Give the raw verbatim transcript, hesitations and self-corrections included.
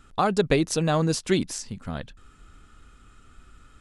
Our debates are now in the streets, he cried.